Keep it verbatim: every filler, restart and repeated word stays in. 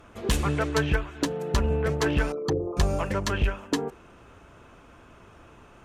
Under pressure, under pressure, under pressure.